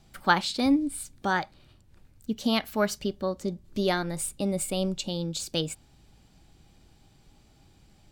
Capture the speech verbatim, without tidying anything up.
questions, but you can't force people to be on this in the same change space.